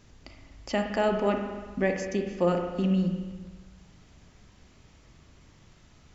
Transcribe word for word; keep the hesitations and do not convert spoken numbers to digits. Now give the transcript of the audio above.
Chaka bought Breadsticks for Emil.